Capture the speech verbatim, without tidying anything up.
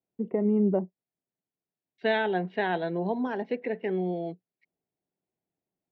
الكمين ده. فعلًا، فعلًا، وهُم على فكرة كانوا